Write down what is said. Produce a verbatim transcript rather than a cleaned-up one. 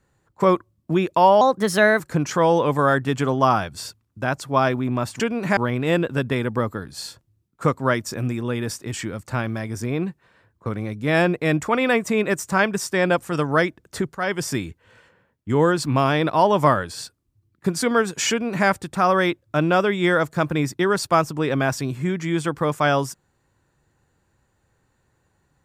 Quote, "We all deserve control over our digital lives. That's why we must shouldn't have rein in the data brokers," Cook writes in the latest issue of Time magazine. Quoting again, "In twenty nineteen, it's time to stand up for the right to privacy. Yours, mine, all of ours. Consumers shouldn't have to tolerate another year of companies irresponsibly amassing huge user profiles